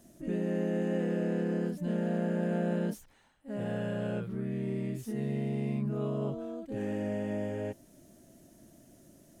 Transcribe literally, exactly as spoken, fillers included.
business every single day.